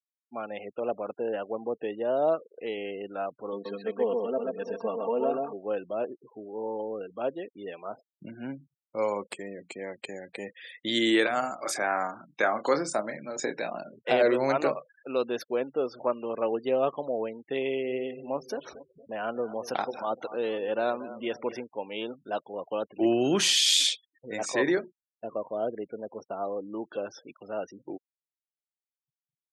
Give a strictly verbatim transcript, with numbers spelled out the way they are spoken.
manejé toda la parte de agua embotellada, eh, la producción de Coca-Cola, de Coca-Cola, jugo del valle, jugo del valle y demás. Uh-huh. Okay, okay, okay, okay. Y era, o sea, te daban cosas también, no sé, te daban. En eh, algún momento. Hermano, los descuentos, cuando Raúl llevaba como veinte Monsters, me daban los Monsters, ah, como, eh, eran diez por cinco mil, la Coca-Cola. Ush, ¿en la serio? La Coca-Cola de me costaba dos lucas y cosas así.